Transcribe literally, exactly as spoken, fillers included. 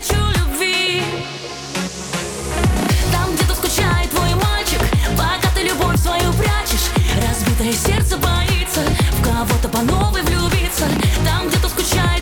Сердце боится в кого-то по новой влюбиться. Там, где-то скучает